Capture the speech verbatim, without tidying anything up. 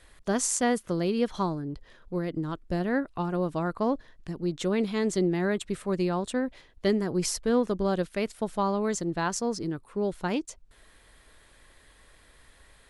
Thus says the Lady of Holland, were it not better, Otto of Arkell, that we join hands in marriage before the altar, than that we spill the blood of faithful followers and vassals in a cruel fight?